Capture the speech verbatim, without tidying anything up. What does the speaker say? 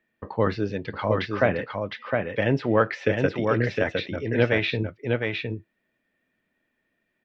courses into college courses credit. Into college credit. Ben's work sits Ben's at the work intersection, at the of, intersection of innovation of innovation